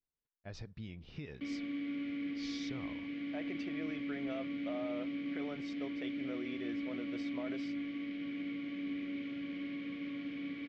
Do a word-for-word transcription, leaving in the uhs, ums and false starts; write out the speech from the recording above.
as being his. So I continually bring up uh, Krillin's still taking the lead as one of the smartest.